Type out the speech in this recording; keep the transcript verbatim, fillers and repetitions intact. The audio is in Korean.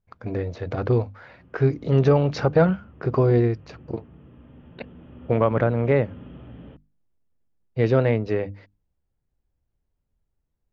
근데 이제 나도 그 인종차별? 그거에 자꾸 공감을 하는 게 예전에 이제